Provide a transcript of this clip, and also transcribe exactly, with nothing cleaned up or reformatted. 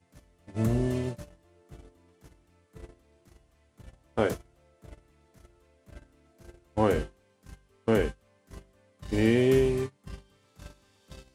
うん。はい。はい。はい。ええ。